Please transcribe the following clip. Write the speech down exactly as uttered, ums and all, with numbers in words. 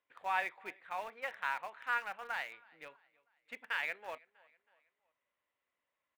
ควายขวิดเขาเหี้ยขาเขาข้างละเท่าไหร่เดี๋ยวชิบหายกันหมด